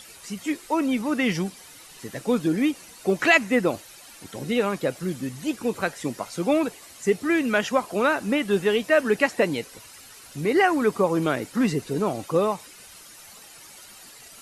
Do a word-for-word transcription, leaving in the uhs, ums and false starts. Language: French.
se situe au niveau des joues. C'est à cause de lui qu'on claque des dents. Autant dire hein, qu'à plus de dix contractions par seconde, c'est plus une mâchoire qu'on a, mais de véritables castagnettes. Mais là où le corps humain est plus étonnant encore,